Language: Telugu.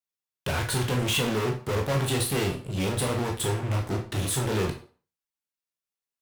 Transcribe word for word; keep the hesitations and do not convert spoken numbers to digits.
ట్యాక్స్ రిటర్న్ విషయంలో పొరపాటు చేస్తే ఏం జరగవచ్చో నాకు తెలిసుండలేదు.